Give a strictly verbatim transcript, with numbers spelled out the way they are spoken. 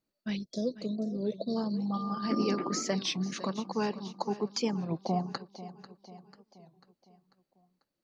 Bahita bavuga ngo ni uko wa mumama hariya gusa nshimishwa no kuba ari umukobwa utuye mu Rugunga